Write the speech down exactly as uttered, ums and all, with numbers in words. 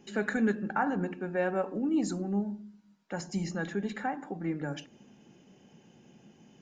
verkündeten alle Mitbewerber unisono, dass dies natürlich kein Problem darstelle.